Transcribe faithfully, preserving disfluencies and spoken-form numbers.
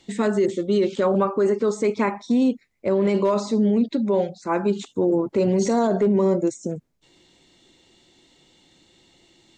de fazer, sabia? Que é uma coisa que eu sei que aqui é um negócio muito bom, sabe? Tipo, tem muita demanda, assim.